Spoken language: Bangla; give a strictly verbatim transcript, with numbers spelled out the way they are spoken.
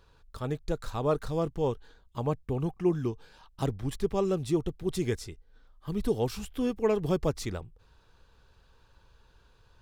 খানিকটা খাবার খাওয়ার পর আমার টনক নড়ল আর বুঝতে পারলাম যে ওটা পচে গেছে। আমি তো অসুস্থ হয়ে পড়ার ভয় পাচ্ছিলাম।